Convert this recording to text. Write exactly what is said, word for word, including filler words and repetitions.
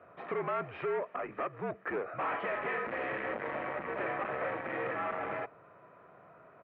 Omaggio ai Vavuk.